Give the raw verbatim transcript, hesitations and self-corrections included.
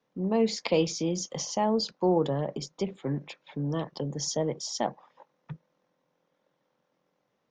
In most cases, a cell's border is different from that of the cell itself.